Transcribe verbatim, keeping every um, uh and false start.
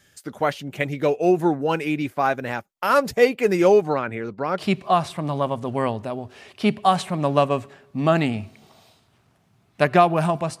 It's the question, can he go over one eighty-five and a half? I'm taking the over on here. The Broncos keep us from the love of the world. That will keep us from the love of money. That God will help us